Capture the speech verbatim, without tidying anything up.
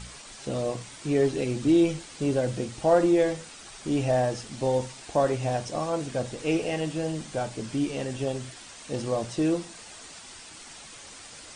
So here's A B. He's our big partier. He has both party hats on. He's got the A antigen, got the B antigen as well too.